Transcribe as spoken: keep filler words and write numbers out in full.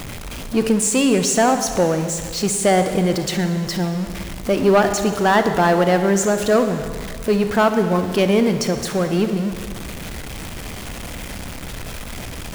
"You can see yourselves, boys," she said in a determined tone, "that you ought to be glad to buy whatever is left over, for you probably won't get in until toward evening."